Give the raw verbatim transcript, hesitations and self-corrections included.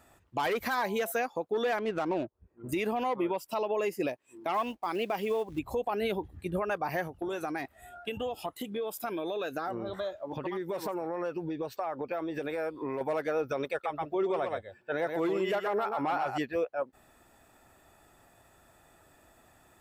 বাৰিষা আহি আছে, সকলোৱে আমি জানো যি ধৰণৰ ব্যৱস্থা ল'ব লাগিছিলে, কাৰণ পানী বাঢ়িব, দিখৌ পানী কি ধৰণে বাঢ়ে সকলোৱে জানে, কিন্তু সঠিক ব্যৱস্থা নল'লে, যাৰ বাবে সঠিক ব্যৱস্থা নল'লে এইটো ব্যৱস্থা আগতে আমি যেনেকৈ ল'ব লাগে, যেনেকৈ কামটো কৰিব লাগে তেনেকৈ কৰি নিদিয়াৰ কাৰণে আমাৰ আজি এইটো